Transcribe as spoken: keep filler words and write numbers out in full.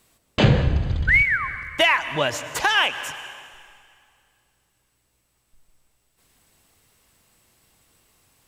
That was tight!